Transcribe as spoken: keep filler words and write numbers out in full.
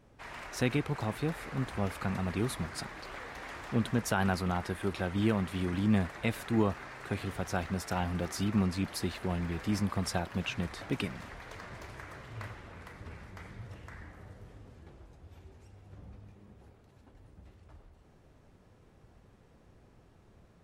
Sergei Prokofjew und Wolfgang Amadeus Mozart. Und mit seiner Sonate für Klavier und Violine F-Dur, Köchelverzeichnis dreihundertsiebenundsiebzig, wollen wir diesen Konzertmitschnitt beginnen.